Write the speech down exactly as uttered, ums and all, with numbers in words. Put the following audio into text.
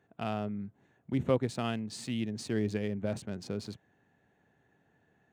Um, we focus on seed and Series A investments, so this is